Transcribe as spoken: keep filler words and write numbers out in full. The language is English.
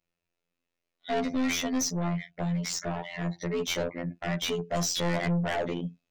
Heidegger and his wife, Bonnie Scott, have three children, Archie, Buster, and Rowdy.